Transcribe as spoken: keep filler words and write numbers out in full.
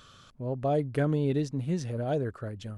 Well, by gummy, it isn't his head either, cried John.